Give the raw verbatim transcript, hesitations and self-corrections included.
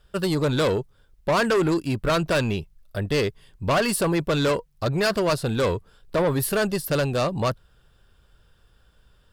భారత యుగంలో, పాండవులు ఈ ప్రాంతాన్ని అంటే బాలి సమీపంలో అజ్ఞాతవాసంలో తమ విశ్రాంతి స్థలంగా మార్చుకున్నారు.